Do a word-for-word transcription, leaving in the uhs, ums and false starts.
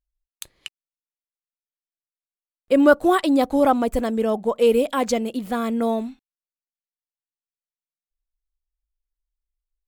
Imwe kwa inya kuhura maita na mirongo iri anja ni ithano.